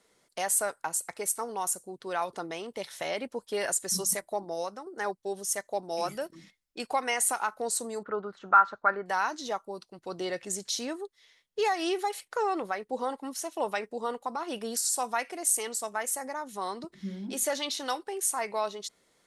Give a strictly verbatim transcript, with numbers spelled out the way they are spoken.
essa a, a questão nossa cultural também interfere, porque as pessoas se acomodam, né? O povo se acomoda Isso. e começa a consumir um produto de baixa qualidade, de acordo com o poder aquisitivo, e aí vai ficando, vai empurrando, como você falou, vai empurrando com a barriga. E isso só vai crescendo, só vai se agravando. E Uhum. se a gente não pensar igual a gente